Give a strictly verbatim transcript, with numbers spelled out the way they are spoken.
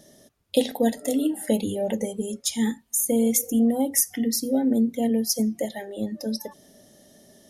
El cuartel inferior derecha se destinó exclusivamente a los enterramientos de plata.